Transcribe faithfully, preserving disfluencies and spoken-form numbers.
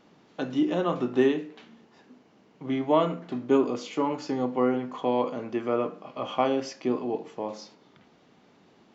at the end of the day we want to build A strong Singaporean core and develop A higher skilled workforce